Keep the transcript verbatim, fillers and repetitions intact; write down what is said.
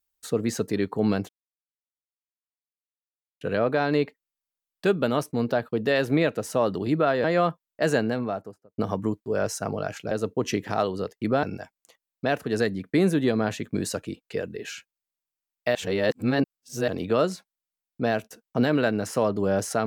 szor visszatérő kommentre reagálnék. Többen azt mondták, hogy de ez miért a szaldó hibája, ezen nem változtatna, ha bruttó elszámolás le. Ez a pocsék hálózat hibá lenne. Mert hogy az egyik pénzügyi, a másik műszaki kérdés. Ez se menzen igaz, mert ha nem lenne szaldó elszámolás,